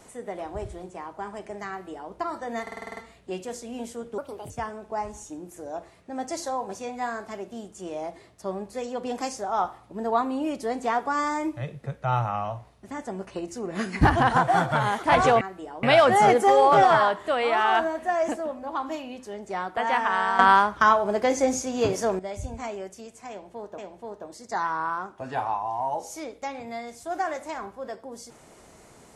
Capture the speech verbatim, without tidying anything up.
次的两位主任检察官会跟大家聊到的呢，也就是运输毒品的相关刑责。那么这时候我们先让台北地检从最右边开始哦，我们的王明玉主任检察官。哎，大家好。他怎么 K 住了？太久没有直播了，对呀、啊。然后呢，再来是我们的黄佩瑜主任检察官。大家好，好，我们的根生事业也是我们的信泰油漆蔡永富董蔡永富董事长。大家好。是，当然呢，说到了蔡永富的故事。